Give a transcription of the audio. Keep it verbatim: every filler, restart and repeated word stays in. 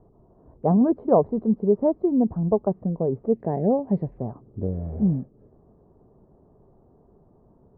약물 치료 없이 좀 집에서 할 수 있는 방법 같은 거 있을까요? 하셨어요. 네. 음.